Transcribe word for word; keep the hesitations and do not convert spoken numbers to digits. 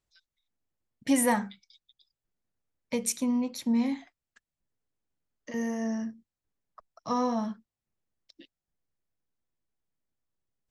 Pizza. Etkinlik mi? Ee, aa,